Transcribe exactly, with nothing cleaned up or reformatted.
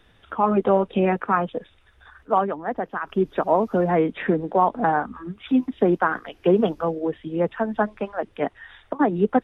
corridor care crisis。內容咧就集結咗佢係全國誒五千四百名幾名嘅護士嘅親身經歷嘅，咁係以不